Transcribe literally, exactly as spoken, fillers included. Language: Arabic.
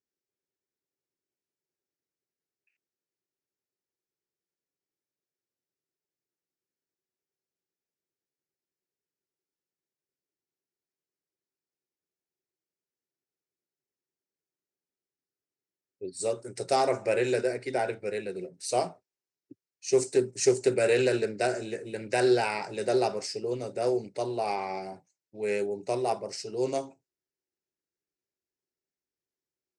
بالظبط. انت تعرف باريلا ده؟ اكيد عارف باريلا دلوقتي، صح؟ شفت شفت باريلا اللي مد... اللي مدلع اللي دلع برشلونة ده ومطلع و... ومطلع برشلونة.